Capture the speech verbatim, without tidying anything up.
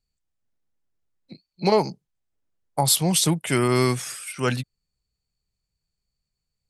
Moi, en ce moment, je t'avoue que pff, je joue à League